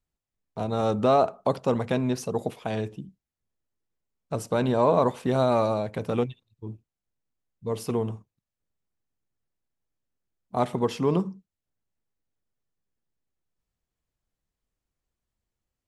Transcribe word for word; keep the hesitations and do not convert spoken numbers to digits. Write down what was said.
انا ده اكتر مكان نفسي اروحه في حياتي. اسبانيا، اه اروح فيها كاتالونيا. برشلونة. عارفة برشلونة؟